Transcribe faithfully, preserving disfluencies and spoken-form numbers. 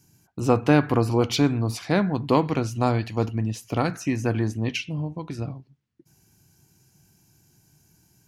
Зате про злочинну схему добре знають в адміністрації залізничного вокзалу.